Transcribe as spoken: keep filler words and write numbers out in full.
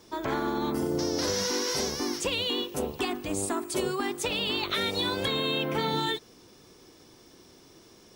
T, get this off to a T, and you'll make